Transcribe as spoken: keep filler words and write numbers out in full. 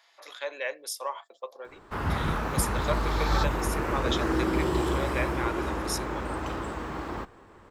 الخيال العلمي الصراحة في الفترة دي، بس دخلت الفيلم ده في السينما علشان فكرة الخيال العلمي عادةً في السينما